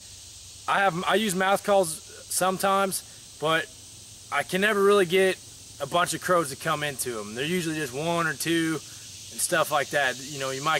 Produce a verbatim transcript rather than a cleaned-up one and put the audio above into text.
I have I use mouth calls sometimes, but I can never really get a bunch of crows to come into them. They're usually just one or two and stuff like that. You know, you might